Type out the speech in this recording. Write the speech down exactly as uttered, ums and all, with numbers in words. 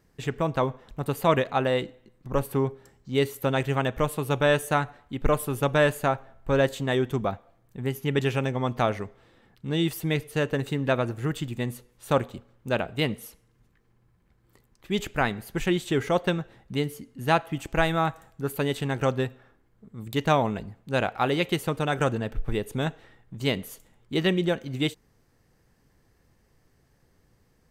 się plątał, no to sorry, ale po prostu jest to nagrywane prosto z O B S a i prosto z O B S a poleci na YouTube'a, więc nie będzie żadnego montażu. No i w sumie chcę ten film dla was wrzucić, więc sorki. Dobra, więc Twitch Prime, słyszeliście już o tym, więc za Twitch Prime'a dostaniecie nagrody w G T A Online. Dobra, ale jakie są to nagrody najpierw powiedzmy, więc jeden milion i dwieście